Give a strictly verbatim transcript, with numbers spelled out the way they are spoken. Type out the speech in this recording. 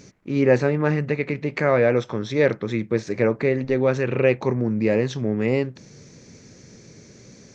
Y era esa misma gente que criticaba ya los conciertos y pues creo que él llegó a ser récord mundial en su momento